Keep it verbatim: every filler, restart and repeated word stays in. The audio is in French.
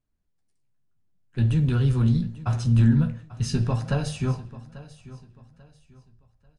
Le duc de Rivoli partit d'Ulm et se porta sur